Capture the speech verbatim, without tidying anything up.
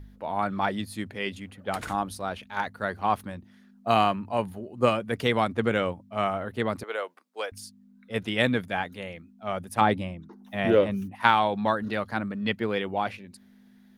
on my YouTube page, youtube.com slash at Craig Hoffman, um, of the the Kayvon Thibodeau uh, or Kayvon Thibodeau blitz at the end of that game, uh, the tie game, and, yeah. and how Martindale kind of manipulated Washington.